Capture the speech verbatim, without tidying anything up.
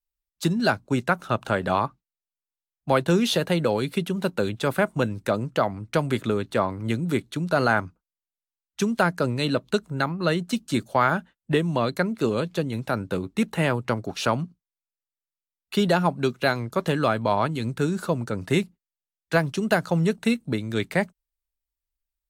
chính là quy tắc hợp thời đó. Mọi thứ sẽ thay đổi khi chúng ta tự cho phép mình cẩn trọng trong việc lựa chọn những việc chúng ta làm. Chúng ta cần ngay lập tức nắm lấy chiếc chìa khóa để mở cánh cửa cho những thành tựu tiếp theo trong cuộc sống. Khi đã học được rằng có thể loại bỏ những thứ không cần thiết, rằng chúng ta không nhất thiết bị người khác